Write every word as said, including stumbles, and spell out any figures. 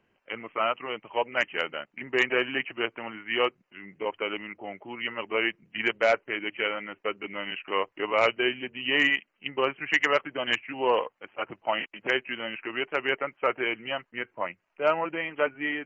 علم و صنعت رو انتخاب نکردن. این به این دلیله که به احتمال زیاد داوطلبین کنکور یه مقداری دید بد پیدا کردن نسبت به دانشگاه، یا به هر دلیل دیگه ای این باعث میشه که وقتی دانشجو با سطح پایین‌تری توی دانشگاه بیاد طبیعتاً سطح علمی هم میاد پایین. در مورد این قضیه